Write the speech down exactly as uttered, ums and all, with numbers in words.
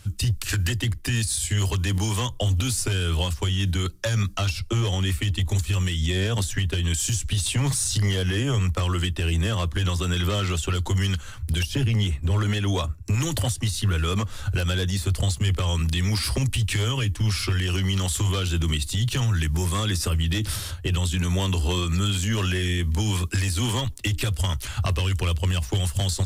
détecté sur des bovins en Deux-Sèvres. Un foyer de M H E a en effet été confirmé hier suite à une suspicion signalée par le vétérinaire appelé dans un élevage sur la commune de Chérigny dans le Mélois. Non transmissible à l'homme, la maladie se transmet par des moucherons piqueurs et touche les ruminants sauvages et domestiques, les bovins, les cervidés et dans une moindre mesure les, bov- les ovins et caprins. Apparu pour la première fois en France